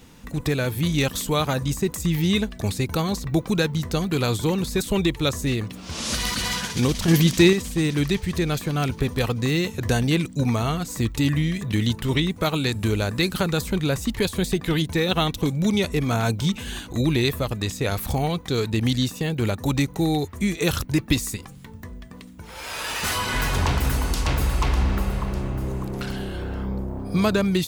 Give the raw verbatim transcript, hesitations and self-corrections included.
Coûté la vie hier soir à dix-sept civils. Conséquence, beaucoup d'habitants de la zone se sont déplacés. Notre invité, c'est le député national P P R D, Daniel Ouma. Cet élu de l'Ituri parle de la dégradation de la situation sécuritaire entre Bunia et Mahagi, où les F A R D C affrontent des miliciens de la Codeco U R D P C. Madame, Messieurs,